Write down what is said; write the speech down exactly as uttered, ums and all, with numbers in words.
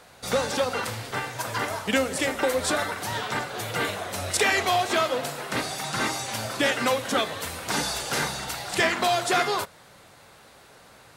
Slow shuffle. You're doing a skateboard shuffle. Skateboard shuffle. Get no trouble. Skateboard shuffle.